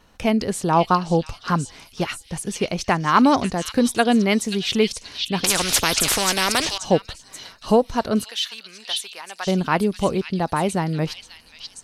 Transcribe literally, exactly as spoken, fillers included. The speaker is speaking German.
kennt, ist Laura Hope Hamm. Ja, das ist ihr echter Name und als Künstlerin nennt sie sich schlicht nach ihrem zweiten Vornamen Hope. Hope hat uns geschrieben, dass sie gerne bei den Radiopoeten dabei sein möchte.